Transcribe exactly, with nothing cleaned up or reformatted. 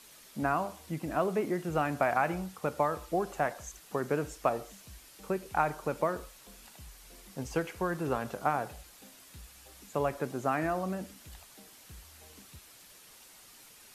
Now, you can elevate your design by adding clip art or text for a bit of spice. Click Add Clip Art and search for a design to add. Select the design element